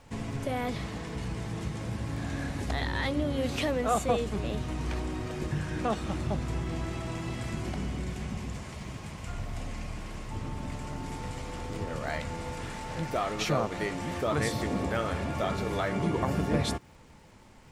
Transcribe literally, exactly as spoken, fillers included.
Dad, I, I knew you'd come and oh. save me. You're right. You thought it was Sean, over, didn't you? You thought listen, that shit was done. You thought your life was... You are the best.